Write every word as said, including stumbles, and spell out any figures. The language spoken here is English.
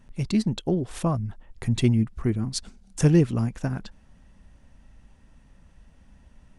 "It isn't all fun," continued Prudence, "to live like that."